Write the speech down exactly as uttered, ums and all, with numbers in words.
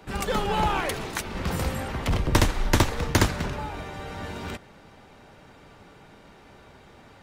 Still alive!